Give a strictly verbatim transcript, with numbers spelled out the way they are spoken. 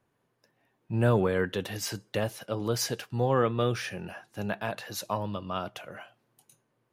Nowhere did his death elicit more emotion than at his alma mater.